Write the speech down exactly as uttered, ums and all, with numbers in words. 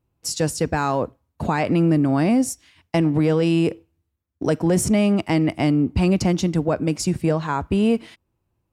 It's just about quietening the noise and really like listening and, and paying attention to what makes you feel happy